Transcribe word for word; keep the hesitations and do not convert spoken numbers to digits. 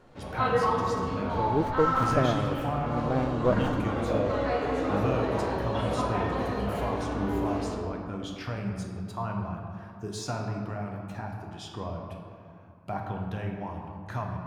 So we've been prepared and the man working can't stay getting faster and faster like those trains in the timeline that Sally Brown and Kath had described. Back on day one, coming.